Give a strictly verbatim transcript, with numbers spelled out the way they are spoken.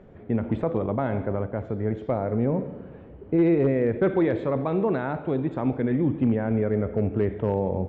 viene acquistato dalla banca, dalla cassa di risparmio, e per poi essere abbandonato, e diciamo che negli ultimi anni era in completo